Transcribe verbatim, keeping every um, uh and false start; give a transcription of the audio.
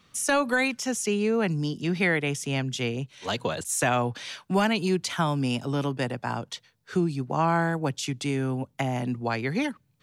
So great to see you and meet you here at A C M G. Likewise. So why don't you tell me a little bit about who you are, what you do, and why you're here?